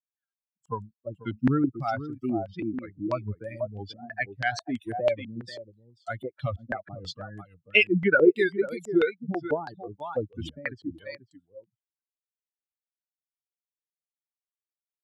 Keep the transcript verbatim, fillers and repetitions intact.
from like the druid class of D and D, like one with the animals. I, I cast speak with animals. I get cussed out by a bird. It, you know, it gives it gives the whole vibe of like this fantasy world.